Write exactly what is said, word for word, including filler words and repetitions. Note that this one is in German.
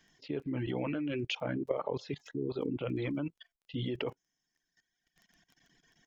Millionen in scheinbar aussichtslose Unternehmen, die jedoch